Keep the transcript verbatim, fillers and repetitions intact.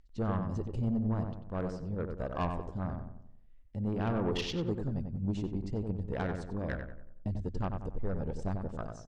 John, as it came and went, brought us nearer to that awful time, and the hour was surely coming when we should be taken to the outer square, and to the top of the pyramid of sacrifice.